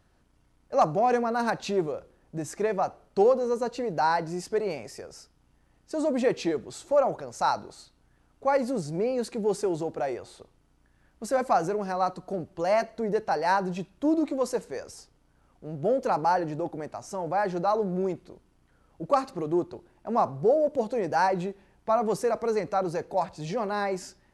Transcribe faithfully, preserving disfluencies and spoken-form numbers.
Elabore uma narrativa. Descreva todas as atividades e experiências. Seus objetivos foram alcançados? Quais os meios que você usou para isso? Você vai fazer um relato completo e detalhado de tudo o que você fez. Um bom trabalho de documentação vai ajudá-lo muito. O quarto produto é uma boa oportunidade para você apresentar os recortes de jornais,